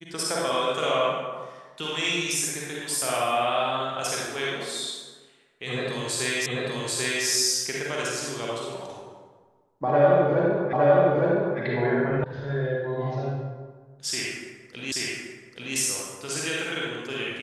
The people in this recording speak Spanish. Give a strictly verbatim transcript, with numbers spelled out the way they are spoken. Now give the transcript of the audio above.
poquito escapado del trabajo. Tú me dijiste que te gustaba hacer juegos, entonces, entonces, ¿qué te parece si jugamos un poco? Vale, vale, perfecto. Vale, vale, perfecto. Es que me había comentado que podemos hacer. Sí, listo. Entonces yo te pregunto yo,